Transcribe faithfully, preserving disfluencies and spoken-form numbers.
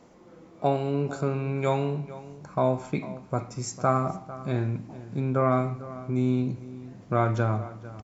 Ong Keng Yong Taufik Batisah and Indranee Rajah